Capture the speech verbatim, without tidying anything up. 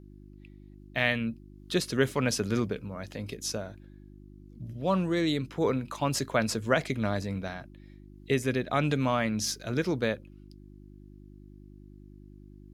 And just to riff on this a little bit more, I think it's uh, one really important consequence of recognizing that is that it undermines a little bit